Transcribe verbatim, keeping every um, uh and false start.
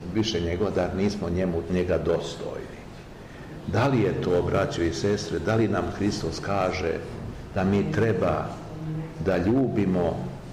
više njegov dar, nismo njemu, njega dostojni. Da li je to, braćo i sestre, da li nam Hristos kaže da mi treba da ljubimo